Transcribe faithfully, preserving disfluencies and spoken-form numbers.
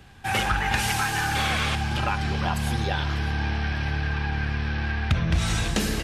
Radiografía.